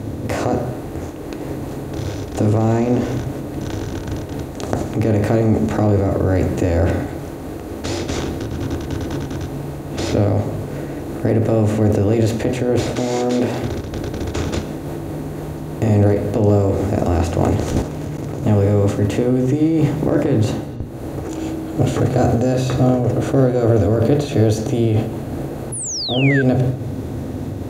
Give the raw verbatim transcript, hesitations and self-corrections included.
cut the vine. Get a cutting probably about right there. So, right above where the latest picture is formed, and right below that last one. Now we go over to the orchids. I forgot this. Oh, before we go over the orchids, here's the only